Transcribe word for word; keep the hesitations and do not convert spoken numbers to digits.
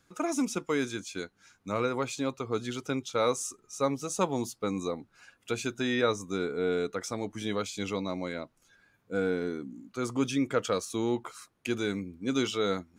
to razem sobie pojedziecie. No ale właśnie o to chodzi, że ten czas sam ze sobą spędzam. W czasie tej jazdy, tak samo później właśnie żona moja. To jest godzinka czasu, kiedy nie dość, że